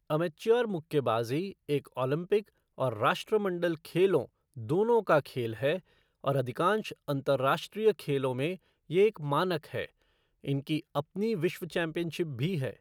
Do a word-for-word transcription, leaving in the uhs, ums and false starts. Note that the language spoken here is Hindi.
एमेच्योर मुक्केबाजी एक ओलंपिक और राष्ट्रमंडल खेलों दोनों का खेल है और अधिकांश अंतरराष्ट्रीय खेलों में ये एक मानक है, इनकी अपनी विश्व चैंपियनशिप भी है।